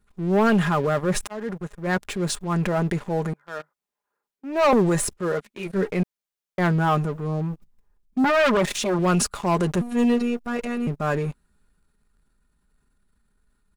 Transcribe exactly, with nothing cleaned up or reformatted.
One, however, started with rapturous wonder on beholding her. No whisper of eager interest ran round the room, nor was she once called a divinity by anybody.